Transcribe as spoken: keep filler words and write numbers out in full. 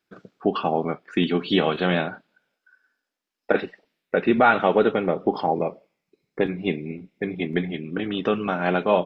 ภูเขาแบบสีเขียวๆใช่ไหมฮะแต่ที่แต่ที่บ้านเขาก็จะเป็นแบบภูเขาแบบเป็นหินเป็นหินเป็นหินไม่มีต้นไม้แล้วก็